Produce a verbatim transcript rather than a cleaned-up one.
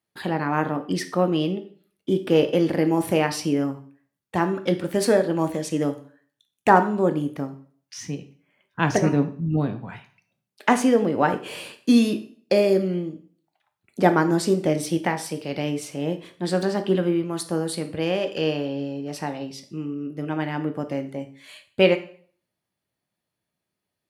Ángela Navarro, Is Coming, y que el remoce ha sido tan, el proceso de remoce ha sido tan bonito. Sí, ha Pero, sido muy guay. Ha sido muy guay. Y eh, llamadnos intensitas si queréis, ¿eh? Nosotros aquí lo vivimos todo siempre, eh, ya sabéis, de una manera muy potente. Pero